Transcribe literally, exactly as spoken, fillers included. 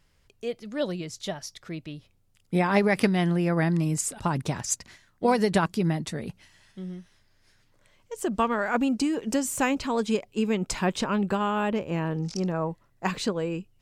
it really is just creepy. Yeah, I recommend Leah Remini's podcast or the documentary. Mm-hmm. It's a bummer. I mean, do does Scientology even touch on God and, you know, actually